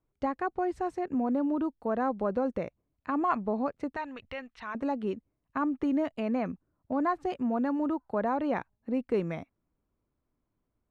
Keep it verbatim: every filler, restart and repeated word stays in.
ᱴᱟᱠᱟ ᱯᱚᱭᱥᱟ ᱥᱮᱫ ᱢᱚᱱᱮ ᱢᱩᱨᱩᱠ ᱠᱚᱨᱟᱣ ᱵᱚᱫᱚᱞᱛᱮ ᱟᱢᱟᱜ ᱵᱚᱦᱚᱜ ᱪᱮᱛᱟᱱ ᱢᱤᱫᱴᱟᱝ ᱪᱷᱟᱫ ᱞᱟᱹᱜᱤᱫ ᱟᱢ ᱛᱤᱱᱟᱹᱜ ᱮᱱᱮᱢ ᱚᱱᱟ ᱥᱮᱡ ᱢᱚᱱᱮ ᱢᱩᱨᱩᱠ ᱠᱚᱨᱟᱣ ᱨᱮᱭᱟᱜ ᱨᱤᱠᱟᱹᱭ ᱢᱮ ᱾